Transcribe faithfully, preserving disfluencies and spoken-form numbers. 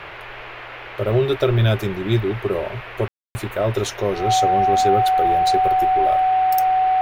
Per a un determinat individu, però, pot significar altres coses segons la seva experiència particular.